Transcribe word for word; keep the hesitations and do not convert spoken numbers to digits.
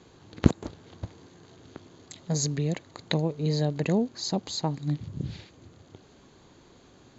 сбер кто изобрел сапсаны